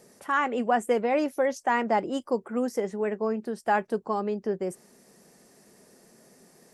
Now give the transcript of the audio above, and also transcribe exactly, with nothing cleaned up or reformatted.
time, it was the very first time that eco cruises were going to start to come into this